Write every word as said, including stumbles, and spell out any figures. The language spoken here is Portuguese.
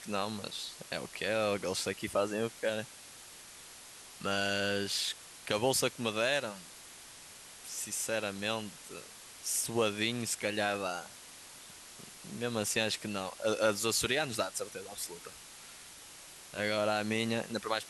Não, mas é o que é, eles aqui fazem o que querem. Mas que a bolsa que me deram, sinceramente, suadinho se calhar dá. Mesmo assim acho que não. A, a dos açorianos dá de certeza absoluta. Agora a minha, ainda por mais